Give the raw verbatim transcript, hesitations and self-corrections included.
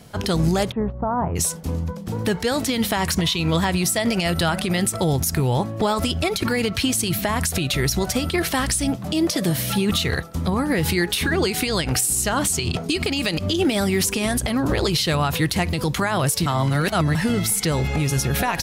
up to ledger size. The built-in fax machine will have you sending out documents old school, while the integrated P C fax features will take your faxing into the future. Or if you're truly feeling saucy, you can even email your scans and really show off your technical prowess to Homer who still uses her fax.